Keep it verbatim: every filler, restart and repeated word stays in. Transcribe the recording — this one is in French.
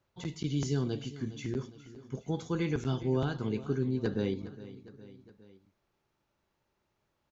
Utilisé en apiculture pour contrôler le varroa dans les colonies d'abeilles.